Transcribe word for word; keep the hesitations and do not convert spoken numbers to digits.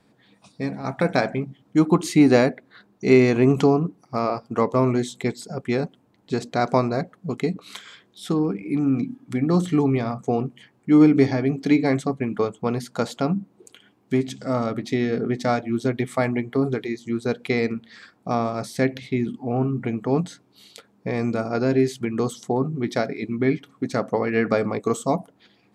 And after typing, you could see that a ringtone uh, drop down list gets appear. Just tap on that. Okay, so in Windows Lumia phone you will be having three kinds of ringtones. One is custom, which uh, which is, which are user defined ringtones, that is user can uh, set his own ringtones. And the other is Windows Phone, which are inbuilt, which are provided by Microsoft.